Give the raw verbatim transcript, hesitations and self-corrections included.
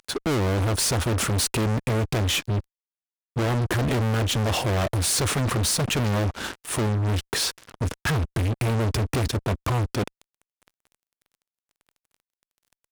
all have suffered from skin irritation. One can imagine the horror of suffering from such an ill for weeks without being able to get up or parted.